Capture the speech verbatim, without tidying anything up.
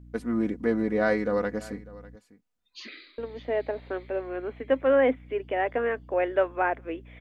pues vivir, viviría ahí, la verdad que sí. No mucho de atrás, pero bueno, sí te puedo decir que ahora que me acuerdo, Barbie